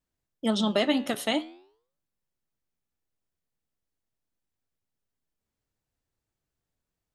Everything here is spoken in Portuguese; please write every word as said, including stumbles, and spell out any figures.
Eles não bebem café?